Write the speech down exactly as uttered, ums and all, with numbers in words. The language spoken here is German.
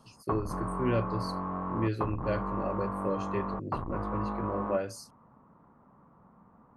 ich so das Gefühl habe, dass mir so 'n Berg von Arbeit vorsteht und ich manchmal nicht genau weiß